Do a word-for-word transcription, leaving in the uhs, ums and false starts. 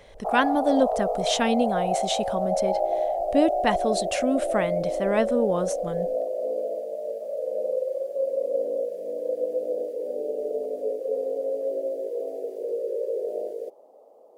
The grandmother looked up with shining eyes as she commented, "Bert Bethel's a true friend if there ever was one."